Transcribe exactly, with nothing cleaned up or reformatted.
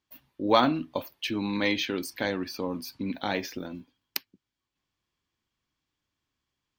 One of two major ski resorts in Iceland.